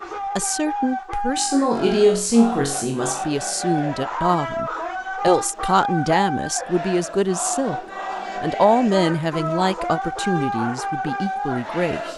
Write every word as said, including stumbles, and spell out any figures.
A certain personal idiosyncrasy must be assumed at bottom, else cotton damask would be as good as silk, and all men having like opportunities would be equally great.